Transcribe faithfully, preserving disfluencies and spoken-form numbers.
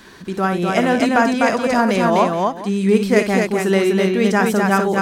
ပြီးသွားရင် N L D ပါတီရဲ့ဥက္ကဋ္ဌနဲ့ရောဒီရွေးချယ်ခံကိုယ်စားလှယ်တွေနဲ့တွေ့ကြဆုံကြဖို့